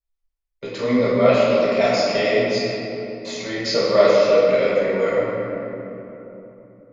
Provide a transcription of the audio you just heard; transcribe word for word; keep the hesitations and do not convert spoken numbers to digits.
Between the rush of the cascades, streaks of rush showed everywhere.